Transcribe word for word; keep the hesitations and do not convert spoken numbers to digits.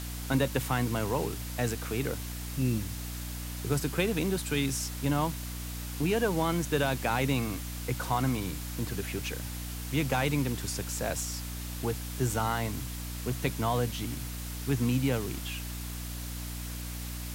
And that defined my role as a creator. Mm. Because the creative industries, you know, we are the ones that are guiding economy into the future. We are guiding them to success with design, with technology, with media reach.